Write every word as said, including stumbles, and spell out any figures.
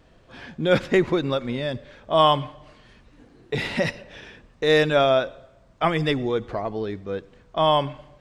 No, they wouldn't let me in. Um, and, uh, I mean, they would probably, but um,